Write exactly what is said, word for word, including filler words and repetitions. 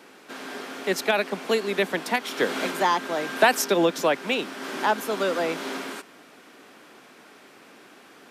it's got a completely different texture. Exactly. That still looks like meat. Absolutely.